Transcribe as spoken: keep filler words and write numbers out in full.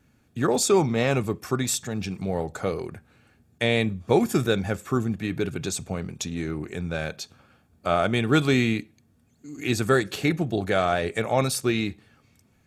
You're also a man of a pretty stringent moral code. And both of them have proven to be a bit of a disappointment to you in that, uh, I mean, Ridley is a very capable guy. And honestly,